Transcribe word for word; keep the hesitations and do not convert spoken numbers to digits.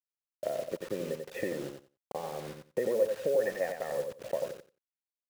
uh, between the two. Um, they were like four and a half hours apart.